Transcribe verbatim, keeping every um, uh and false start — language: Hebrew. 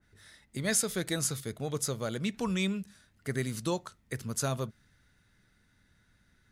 אם יש ספק, אין ספק, כמו בצבא, למי פונים כדי לבדוק את מצב